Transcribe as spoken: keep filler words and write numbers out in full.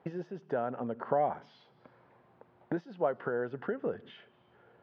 Jesus has done on the cross. This is why prayer is a privilege.